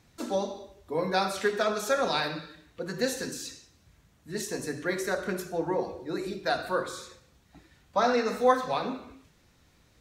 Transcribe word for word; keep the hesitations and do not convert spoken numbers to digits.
going down straight down the center line, but the distance, the distance, it breaks that principal rule. You'll eat that first. Finally, the fourth one,